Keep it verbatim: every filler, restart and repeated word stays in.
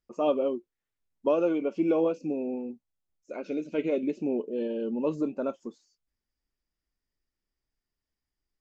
صعب قوي. بقدر بيبقى فيه اللي هو اسمه، عشان لسه فاكر اللي اسمه آه، منظم تنفس.